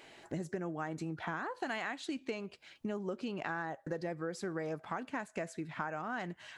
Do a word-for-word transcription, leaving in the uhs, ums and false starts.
has been a winding path. And I actually think, you know, looking at the diverse array of podcast guests we've had on,